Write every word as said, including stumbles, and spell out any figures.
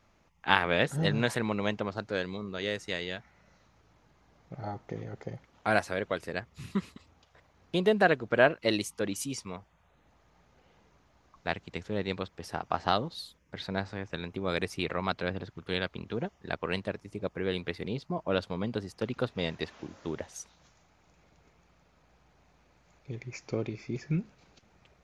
Ah, ¿ves? Él no es el monumento más alto del mundo, ya decía ya. Ah, ok, ok. Ahora a saber cuál será. Intenta recuperar el historicismo, la arquitectura de tiempos pesa- pasados, personajes de la antigua Grecia y Roma a través de la escultura y la pintura, la corriente artística previa al impresionismo o los momentos históricos mediante esculturas. El historicismo.